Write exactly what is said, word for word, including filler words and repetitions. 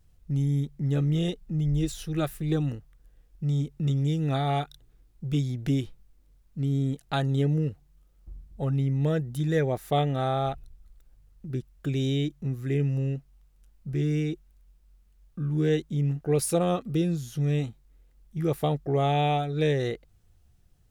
Ni nyame ninge sulafilemo ni ninge nga beibe ni aniemu onima dile wafanga bekle mvlemu be lue inu klosana benzue iwafang kloa le